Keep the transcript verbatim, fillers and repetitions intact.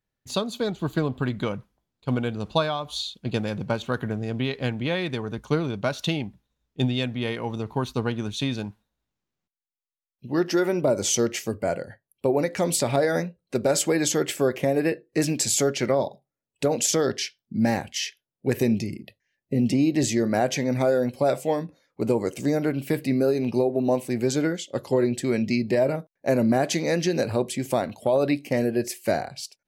Suns fans were feeling pretty good coming into the playoffs. Again, they had the best record in the N B A. They were the, clearly the best team in the N B A over the course of the regular season. We're driven by the search for better. But when it comes to hiring, the best way to search for a candidate isn't to search at all. Don't search, match with Indeed. Indeed is your matching and hiring platform with over three hundred fifty million global monthly visitors, according to Indeed data, and a matching engine that helps you find quality candidates fast.